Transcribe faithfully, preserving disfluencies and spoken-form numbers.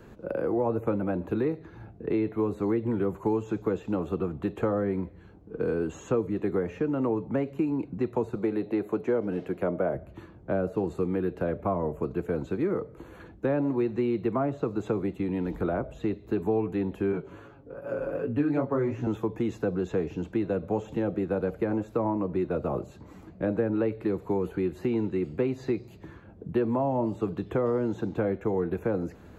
Uh, rather fundamentally, it was originally, of course, a question of sort of deterring uh, Soviet aggression and or making the possibility for Germany to come back as also military power for the defense of Europe. Then, with the demise of the Soviet Union and collapse, it evolved into uh, doing operations for peace stabilizations, be that Bosnia, be that Afghanistan, or be that others. And then lately, of course, we have seen the basic demands of deterrence and territorial defense.